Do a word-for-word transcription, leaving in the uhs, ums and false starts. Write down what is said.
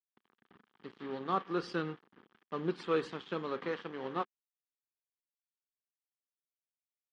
if you will not listen to mitzvahs Hashem Elokeichem, you will not